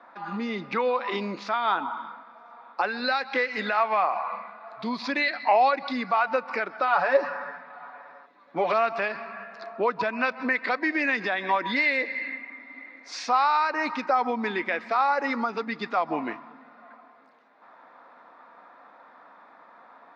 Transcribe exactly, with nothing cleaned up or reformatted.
आदमी जो इंसान अल्लाह के अलावा दूसरे और की इबादत करता है वो गलत है, वो जन्नत में कभी भी नहीं जाएंगे। और ये सारे किताबों में लिखा है, सारी मजहबी किताबों में।